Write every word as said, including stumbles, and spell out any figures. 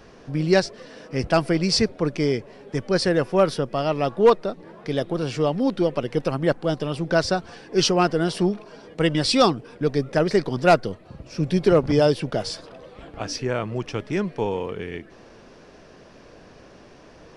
Familias están felices porque después de hacer el esfuerzo de pagar la cuota, que la cuota es ayuda mutua para que otras familias puedan tener su casa, ellos van a tener su premiación, lo que establece el contrato, su título de propiedad de su casa. Hacía mucho tiempo... Eh...